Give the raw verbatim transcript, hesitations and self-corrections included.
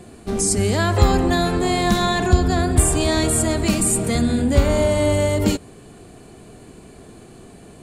Se adornan de arrogancia y se visten de